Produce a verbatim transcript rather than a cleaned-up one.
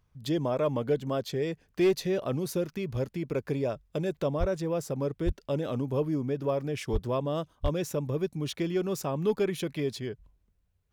જે મારા મગજમાં છે તે છે અનુસરતી ભરતી પ્રક્રિયા અને તમારા જેવા સમર્પિત અને અનુભવી ઉમેદવારને શોધવામાં અમે સંભવિત મુશ્કેલીઓનો સામનો કરી શકીએ છીએ.